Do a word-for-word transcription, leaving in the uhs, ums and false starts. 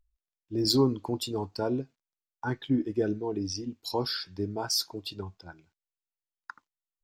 Les zones continentales incluent également les îles proches des masses continentales.